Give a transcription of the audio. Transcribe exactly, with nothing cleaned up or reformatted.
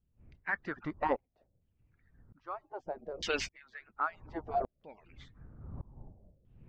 Activity eight. Join the sentences using ing verb forms.